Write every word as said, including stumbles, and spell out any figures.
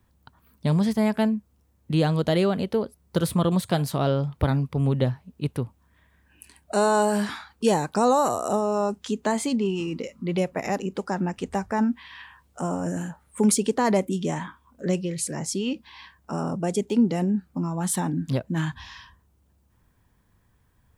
Yang mau saya tanyakan, di anggota dewan itu terus merumuskan soal peran pemuda itu? Uh, ya kalau uh, kita sih di, di D P R itu karena kita kan uh, fungsi kita ada tiga, legislasi, uh, budgeting dan pengawasan. Yep. Nah